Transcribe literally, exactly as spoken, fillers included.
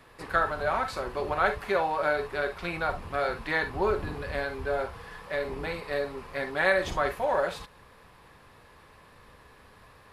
carbon dioxide. But when I kill, uh, uh, clean up uh, dead wood and and uh, and, ma and and manage my forest,